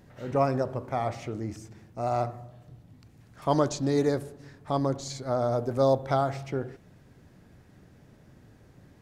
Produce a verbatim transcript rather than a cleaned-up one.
drawing up a pasture lease. Uh, how much native, how much uh, developed pasture.